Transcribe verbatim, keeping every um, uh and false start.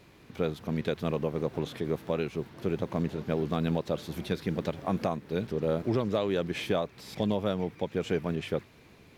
Prezes Komitetu Narodowego Polskiego w Paryżu, który to komitet miał uznanie mocarstw zwycięskich, mocarstw Antanty, które urządzały jakby świat po nowemu po pierwszej wojnie światowej.